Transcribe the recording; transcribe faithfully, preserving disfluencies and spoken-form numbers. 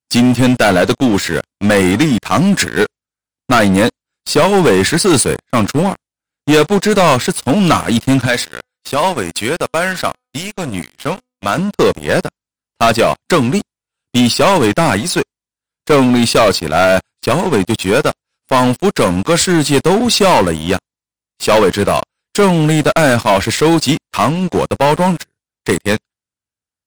今天带来的故事《美丽糖纸》。那一年，小伟十四岁，上初二。也不知道是从哪一天开始，小伟觉得班上一个女生蛮特别的，她叫郑丽，比小伟大一岁。郑丽笑起来，小伟就觉得仿佛整个世界都笑了一样。小伟知道郑丽的爱好是收集糖果的包装纸。这天，